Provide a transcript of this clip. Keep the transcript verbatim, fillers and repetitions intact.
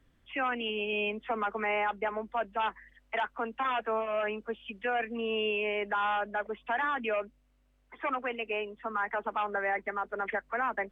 Insomma, come abbiamo un po' già raccontato in questi giorni da, da questa radio, sono quelle che insomma Casa Pound aveva chiamato una fiaccolata,